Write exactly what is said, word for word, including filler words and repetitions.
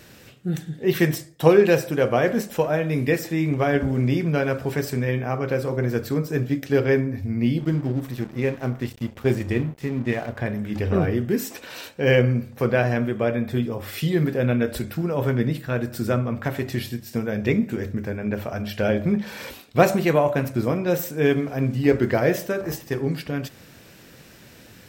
Ich finde es toll, dass du dabei bist, vor allen Dingen deswegen, weil du neben deiner professionellen Arbeit als Organisationsentwicklerin nebenberuflich und ehrenamtlich die Präsidentin der Akademie drei bist. Ähm, von daher haben wir beide natürlich auch viel miteinander zu tun, auch wenn wir nicht gerade zusammen am Kaffeetisch sitzen und ein Denkduett miteinander veranstalten. Was mich aber auch ganz besonders ähm, an dir begeistert, ist der Umstand,